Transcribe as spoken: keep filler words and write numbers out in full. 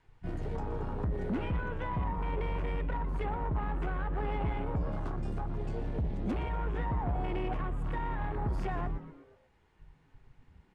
Неужели про все позабыть? Неужели останусь?